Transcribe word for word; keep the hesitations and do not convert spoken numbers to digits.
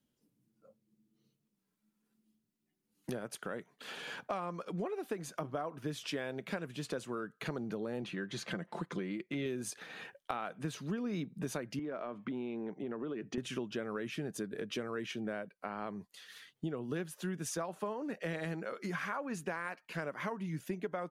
Yeah, that's great. Um, one of the things about this gen, kind of just as we're coming to land here, just kind of quickly, is uh, this really this idea of being, you know, really a digital generation. It's a, a generation that, um, you know, lives through the cell phone. And how is that kind of, how do you think about